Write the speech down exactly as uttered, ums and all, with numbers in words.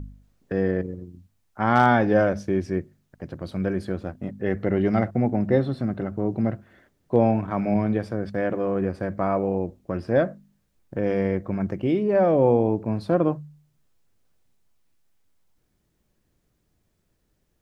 Eh, ah, ya, sí, sí. Las cachapas son deliciosas. Eh, eh, pero yo no las como con queso, sino que las puedo comer con jamón, ya sea de cerdo, ya sea de pavo, cual sea. Eh, con mantequilla o con cerdo.